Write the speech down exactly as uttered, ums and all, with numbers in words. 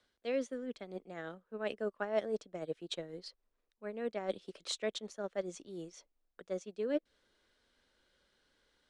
There is the lieutenant now, who might go quietly to bed if he chose, where no doubt he could stretch himself at his ease. But does he do it?